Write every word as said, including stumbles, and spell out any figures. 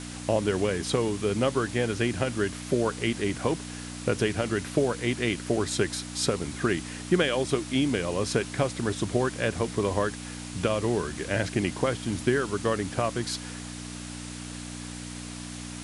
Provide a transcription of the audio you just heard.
on their way. So the number again is eight hundred, four eight eight, HOPE. That's eight hundred, four eight eight, four six seven three. You may also email us at customer support at hope for the heart dot org. Ask any questions there regarding topics